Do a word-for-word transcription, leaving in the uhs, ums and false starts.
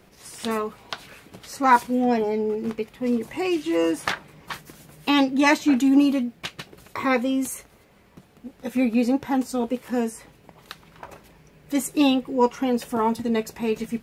So slap one in between your pages. And yes, you do need to have these if you're using pencil, because this ink will transfer onto the next page if you